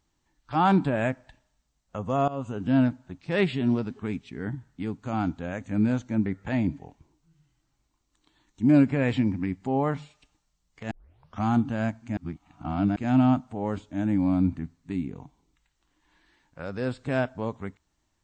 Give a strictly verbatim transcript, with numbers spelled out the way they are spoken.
Contact involves identification with the creature you contact, and this can be painful. Communication can be forced. Can, contact can be, uh, cannot force anyone to feel. Uh, this cat book